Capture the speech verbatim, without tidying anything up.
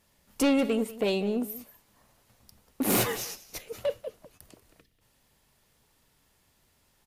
do these things.